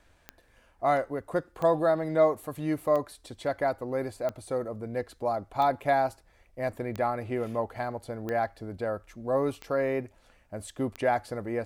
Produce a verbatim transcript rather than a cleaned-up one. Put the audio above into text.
All right, we have a quick programming note for you folks to check out the latest episode of the Knicks Blog podcast. Anthony Donahue and Moke Hamilton react to the Derrick Rose trade, and Scoop Jackson of E S